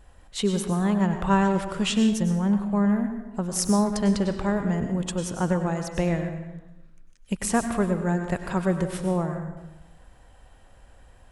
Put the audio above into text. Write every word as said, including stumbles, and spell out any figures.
She was lying on a pile of cushions in one corner of a small tented apartment which was otherwise bare, except for the rug that covered the floor.